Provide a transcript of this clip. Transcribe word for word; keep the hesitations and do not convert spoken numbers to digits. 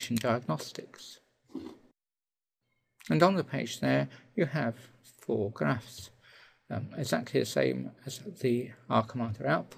diagnostics. And on the page there you have four graphs, um, exactly the same as the R Commander output.